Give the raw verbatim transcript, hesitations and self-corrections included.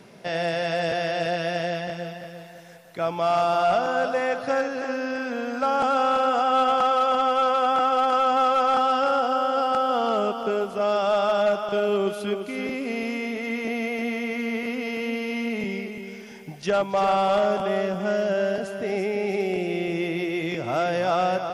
कमाल खल्लाक ज़ात उसकी, जमाल हस्ती हयात